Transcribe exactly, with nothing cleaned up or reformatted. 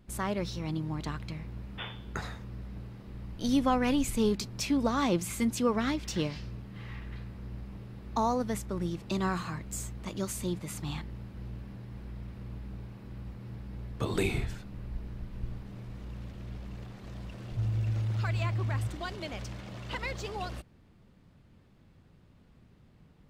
Cider here anymore, Doctor. You've already saved two lives since you arrived here. All of us believe in our hearts that you'll save this man. Believe. Cardiac arrest, one minute. Hemorrhaging won't...